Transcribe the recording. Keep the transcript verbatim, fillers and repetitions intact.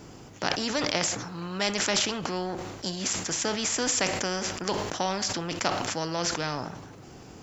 But even as manufacturing growth eased, the services sector looked poised to make up for lost ground